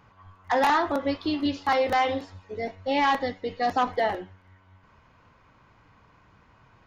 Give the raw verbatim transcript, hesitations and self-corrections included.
allow for making reach higher ranks in the hereafter because of them.